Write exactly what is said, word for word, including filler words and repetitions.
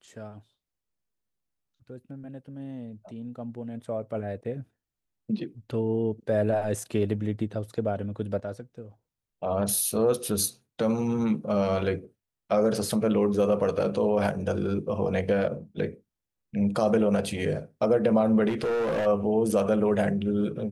अच्छा, तो इसमें मैंने तुम्हें तीन कंपोनेंट्स और पढ़ाए थे। जी। तो पहला स्केलेबिलिटी था, उसके बारे में कुछ बता सकते हो? सर सिस्टम, लाइक अगर सिस्टम पे लोड ज़्यादा पड़ता है तो हैंडल होने का लाइक काबिल होना चाहिए। अगर डिमांड बढ़ी तो अ, वो ज़्यादा लोड हैंडल